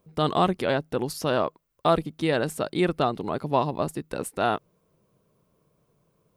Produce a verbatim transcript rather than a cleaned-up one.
Tämä on arkiajattelussa ja arkikielessä irtaantunut aika vahvasti tästä